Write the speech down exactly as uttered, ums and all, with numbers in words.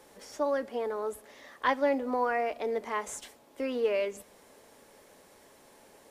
Solar panels. I've learned more in the past three years